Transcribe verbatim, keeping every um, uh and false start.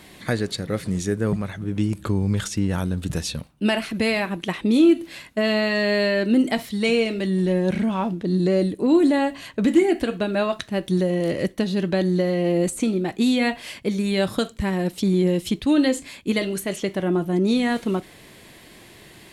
حاجة تشرفني زادة ومرحبا بيك وميرسي على الانفيتاسيون. مرحبا عبد الحميد. من أفلام الرعب الأولى بدأت ربما وقتها التجربة السينمائية اللي خذتها في في تونس إلى المسلسلات الرمضانية ثم